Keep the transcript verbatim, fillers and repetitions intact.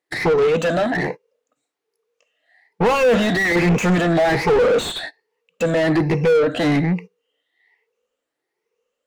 Fully deny it. Why have you dared intrude in my forest? Demanded the Bear King.